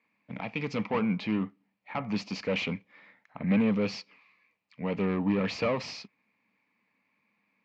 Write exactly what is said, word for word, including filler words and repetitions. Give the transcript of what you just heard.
And I think it's important to have this discussion. Uh, many of us, whether we ourselves